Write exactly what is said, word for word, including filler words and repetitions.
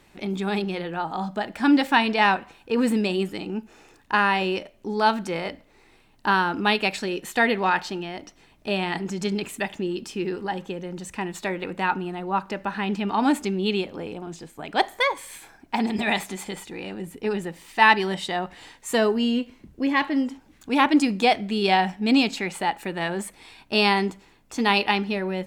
enjoying it at all. But come to find out, it was amazing. I loved it. Uh, Mike actually started watching it and didn't expect me to like it and just kind of started it without me. And I walked up behind him almost immediately and was just like, what's this? And then the rest is history. It was it was a fabulous show. So we we happened we happened to get the uh, miniature set for those. And tonight I'm here with